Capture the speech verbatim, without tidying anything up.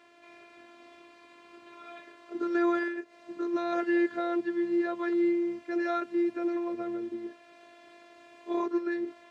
ਬਦਲੇ ਹੋਏ ਅੱਲਾਹ ਦੇ ਖਾਨ ਚ ਵੀ ਆ ਭਾਈ ਕਹਿੰਦੇ ਆ ਚੀਜ਼ ਤਾਂ ਨਰਮਾ ਮਿਲਦੀ ਹੈ। ਉਹਦੇ ਲਈ